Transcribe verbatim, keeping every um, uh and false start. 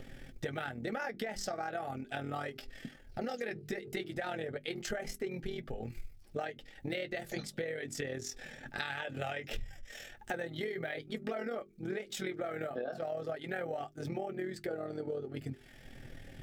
demand. The amount of guests I've had on, and like, I'm not going to d- dig you down here, but interesting people, like near-death experiences, and like, and then you, mate, you've blown up, literally blown up. Yeah. So I was like, you know what? There's more news going on in the world that we can.